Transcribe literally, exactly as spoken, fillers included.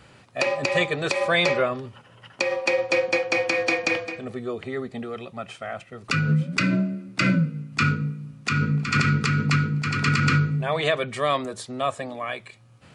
and, and taking this frame drum, and if we go here, we can do it much faster, of course. Now we have a drum that's nothing like